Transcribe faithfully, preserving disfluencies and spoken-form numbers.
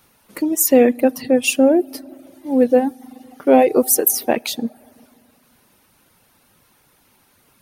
The Commissaire cut her short with a cry of satisfaction.